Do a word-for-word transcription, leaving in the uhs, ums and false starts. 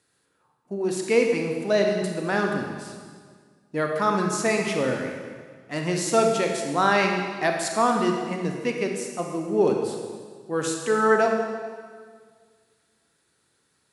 who escaping fled into the mountains, their common sanctuary, and his subjects lying absconded in the thickets of the woods, were stirred up